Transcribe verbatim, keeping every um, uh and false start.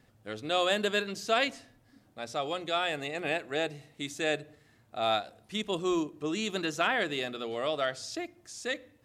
There's no end of it in sight. And I saw one guy on the internet read, he said, uh, people who believe and desire the end of the world are sick, sick,